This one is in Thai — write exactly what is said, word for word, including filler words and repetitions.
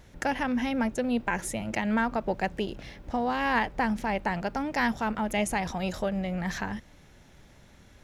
ก็ทำให้มักจะมีปากเสียงกันมากกว่าปกติเพราะว่าต่างฝ่ายต่างก็ต้องการความเอาใจใส่ของอีกคนนึงนะคะ